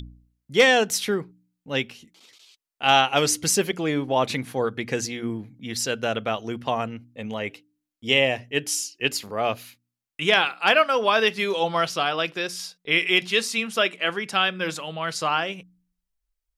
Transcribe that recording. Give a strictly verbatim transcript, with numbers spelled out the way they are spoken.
Yeah, that's true. Like, uh, I was specifically watching for it because you you said that about Lupin, and like, yeah, it's it's rough. Yeah, I don't know why they do Omar Sy like this. It, it just seems like every time there's Omar Sy,